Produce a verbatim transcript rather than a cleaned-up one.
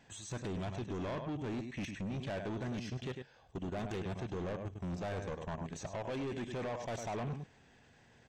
خصوص قیمت دلار بود و یک پیش بینی کرده بودن ایشون که حدوداً قیمت دلار به پانزده هزار تومان میرسه. آقای دکتر آفر سلام.